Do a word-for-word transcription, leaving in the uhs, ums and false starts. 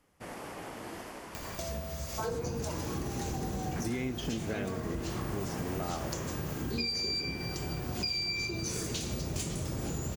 The ancient vanity was loud.